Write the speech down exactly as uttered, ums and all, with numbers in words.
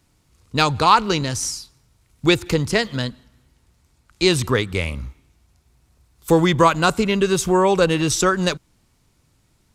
Now, godliness with contentment is great gain. For we brought nothing into this world, and it is certain that